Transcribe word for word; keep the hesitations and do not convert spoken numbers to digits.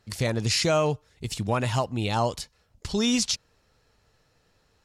Big fan of the show. If you want to help me out, please